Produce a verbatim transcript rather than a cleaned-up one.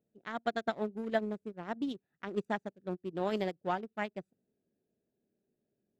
Yung apat na taong gulang na si Rabi ang isa sa tatlong Pinoy na nag-qualify kasi